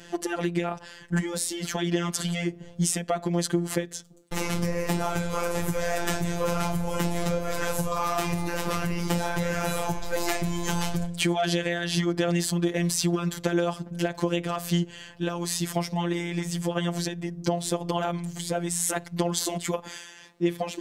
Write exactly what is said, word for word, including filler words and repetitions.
les gars, lui aussi, tu vois, il est intrigué, il sait pas comment est-ce que vous faites. Tu vois, j'ai réagi au dernier son de M C un tout à l'heure, de la chorégraphie. Là aussi, franchement, les, les Ivoiriens, vous êtes des danseurs dans l'âme, vous avez ça dans le sang, tu vois. Et franchement,